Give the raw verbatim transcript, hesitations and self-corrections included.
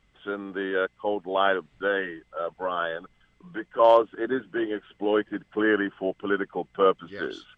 in the uh, cold light of day, uh, Brian, because it is being exploited clearly for political purposes. Yes.